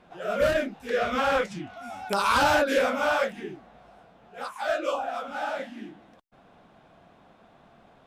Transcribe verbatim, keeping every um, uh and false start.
يا بنت يا ماجي تعالي يا ماجي يا حلوة يا ماجي.